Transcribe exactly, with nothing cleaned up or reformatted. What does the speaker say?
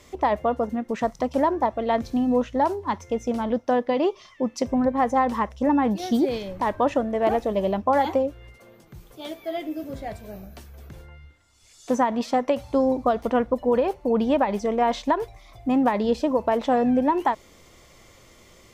তারপর প্রথমে প্রসাদটা খেলাম, তারপর লাঞ্চ নিয়ে বসলাম। আজকে সিম আলুর তরকারি, উচ্ছে কুমড়ো ভাজা আর ভাত খেলাম আর ঘি। তারপর সন্ধ্যেবেলা চলে গেলাম পড়াতে। তো সাদির সাথে একটু গল্প টল্প করে পড়িয়ে বাড়ি চলে আসলাম। দেন বাড়ি এসে গোপাল শয়ন দিলাম। তার